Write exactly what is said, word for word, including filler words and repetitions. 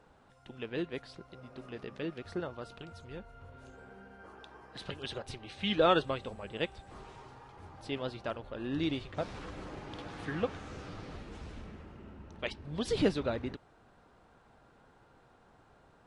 Dunkle Welt wechseln, in die dunkle Welt wechseln, aber was bringt's mir? Das bringt mir sogar ziemlich viel, ja, das mache ich doch mal direkt. Sehen, was ich da noch erledigen kann. Flupp. Vielleicht muss ich ja sogar in die